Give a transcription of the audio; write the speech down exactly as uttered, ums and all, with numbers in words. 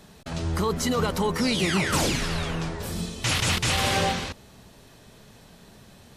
こっちのが得意でね。